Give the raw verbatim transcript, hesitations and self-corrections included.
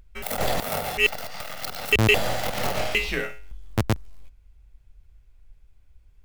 Teacher.